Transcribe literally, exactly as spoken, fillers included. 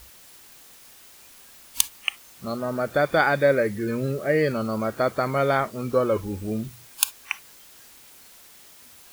Nɔnɔmetata aɖe le gli ŋu eye nɔnɔmetata me la ŋdɔ le ʋuʋum.